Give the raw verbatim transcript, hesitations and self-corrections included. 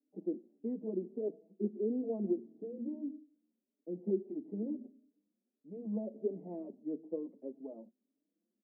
But then here's what he says. If anyone would sue you and take your tunic, you let him have your cloak as well.